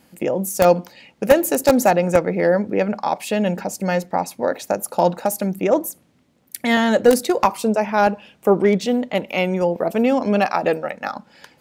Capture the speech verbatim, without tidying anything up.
fields. So within system settings over here, we have an option in Customize ProsperWorks that's called Custom Fields. And those two options I had for region and annual revenue, I'm going to add in right now.